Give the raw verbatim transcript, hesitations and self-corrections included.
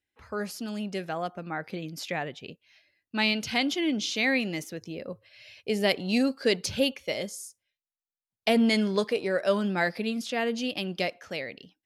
personally develop a marketing strategy. My intention in sharing this with you is that you could take this and then look at your own marketing strategy and get clarity.